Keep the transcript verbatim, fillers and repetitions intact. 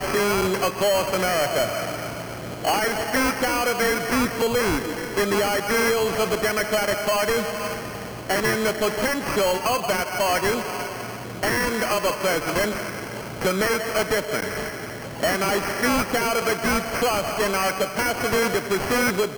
Soon across America. I speak out of a deep belief in the ideals of the Democratic Party and in the potential of that party and of a president to make a difference. And I speak out of a deep trust in our capacity to proceed with